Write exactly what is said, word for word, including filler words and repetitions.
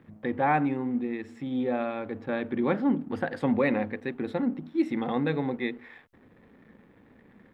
Titanium decía, ¿cachai? Pero igual son, o sea, son buenas, ¿cachai? Pero son antiquísimas, onda como que